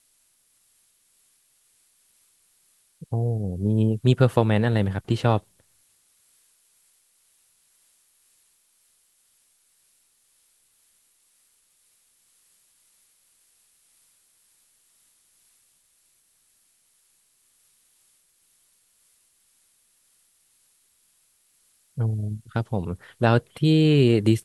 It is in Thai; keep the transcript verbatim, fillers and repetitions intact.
โอ้มีมีเพอร์ฟอร์แมนซ์อะไรไหมครับที่ชอบอ๋อครับผมแล้วที่ดิส